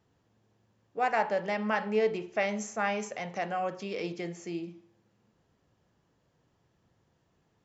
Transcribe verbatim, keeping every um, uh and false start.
what are the landmarks near Defence Science and Technology Agency?